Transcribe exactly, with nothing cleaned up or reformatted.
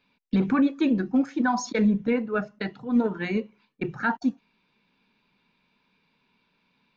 Les politiques de confidentialité doivent être honorées et pratiquées.